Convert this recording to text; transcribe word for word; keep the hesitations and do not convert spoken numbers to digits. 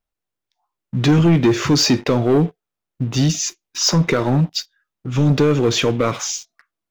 deux rue des Fossés Tanrot, dix, cent quarante, Vendeuvre-sur-Barse